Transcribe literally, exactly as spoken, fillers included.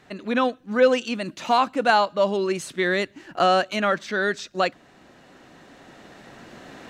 And we don't really even talk about the Holy Spirit uh, in our church like